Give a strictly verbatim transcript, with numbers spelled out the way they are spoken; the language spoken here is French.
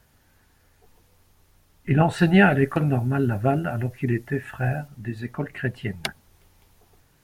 Il enseigna à l'École normale Laval alors qu'il était frère des écoles chrétiennes.